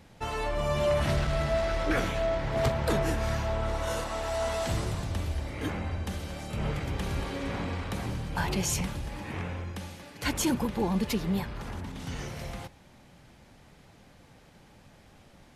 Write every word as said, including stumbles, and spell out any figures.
马振兴，他见过不王的这一面吗？